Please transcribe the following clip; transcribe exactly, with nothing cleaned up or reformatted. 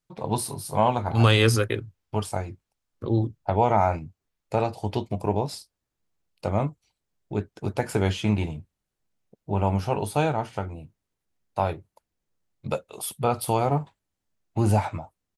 بص بص انا اقول لك على حاجه. مميزة كده. بورسعيد قول. عباره عن ثلاث خطوط ميكروباص، تمام، والت- والتاكسي ب عشرين جنيه، ولو مشوار قصير عشرة جنيه. طيب، ب- بلد صغيره وزحمه،